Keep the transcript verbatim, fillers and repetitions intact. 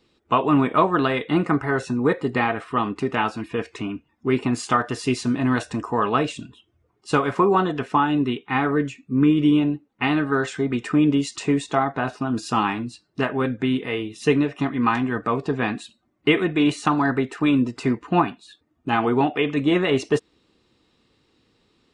But when we overlay it in comparison with the data from two thousand fifteen, we can start to see some interesting correlations. So if we wanted to find the average median anniversary between these two Star Bethlehem signs that would be a significant reminder of both events, it would be somewhere between the two points. Now we won't be able to give a specific